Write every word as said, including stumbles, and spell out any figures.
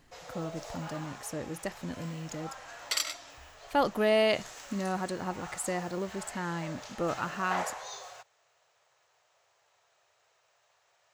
COVID pandemic, so it was definitely needed. Felt great, you know, had, a, had like I say, I had a lovely time, but I had